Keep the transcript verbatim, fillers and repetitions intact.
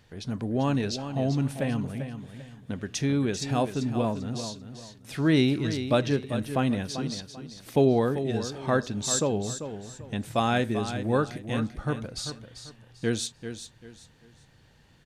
Number one is home and family. Number two is health and wellness. Three is budget and finances. Four is heart and soul. And five is work and purpose. There's